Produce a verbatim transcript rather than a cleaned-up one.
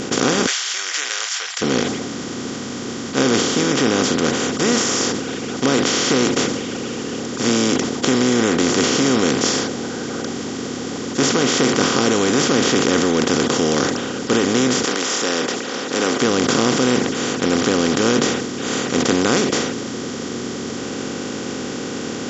I have a huge announcement to make. I have a huge announcement. This might shake the community, the humans. This might shake the hideaway. This might shake everyone to the core. But it needs to be said. And I'm feeling confident. And I'm feeling good. And tonight,